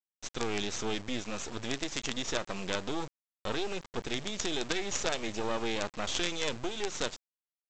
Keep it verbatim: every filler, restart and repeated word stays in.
строили свой бизнес в две тысячи десятом году, рынок, потребители, да и сами деловые отношения были совсем